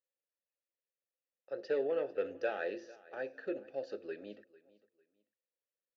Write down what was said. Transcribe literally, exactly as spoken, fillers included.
Until one of them dies, I couldn't possibly meet